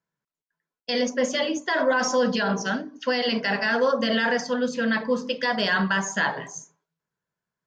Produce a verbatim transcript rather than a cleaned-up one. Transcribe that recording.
El especialista Russell Johnson fue el encargado de la resolución acústica de ambas salas.